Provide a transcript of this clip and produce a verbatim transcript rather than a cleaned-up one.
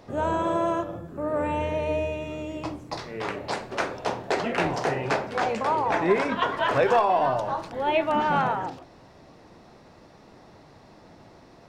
The praise. Hey. You can sing. Play ball. See? Play ball. Play ball.